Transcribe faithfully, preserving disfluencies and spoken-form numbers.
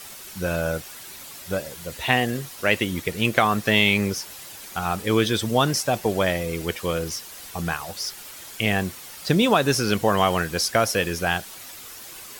the the the pen, right, that you could ink on things. Um, it was just one step away, which was a mouse. And to me, why this is important, why I want to discuss it, is that